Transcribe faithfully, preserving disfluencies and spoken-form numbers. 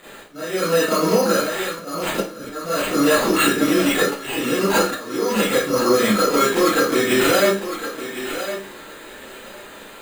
Наверное, это много, потому что я знаю, что меня слушают люди, как селенцы, как мы говорим, которые только приближают,